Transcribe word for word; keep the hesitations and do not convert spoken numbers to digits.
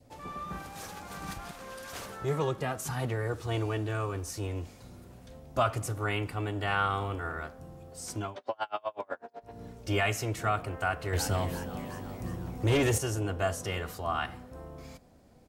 You ever looked outside your airplane window and seen buckets of rain coming down, or a snowplow, or a de-icing truck, and thought to yourself, maybe this isn't the best day to fly?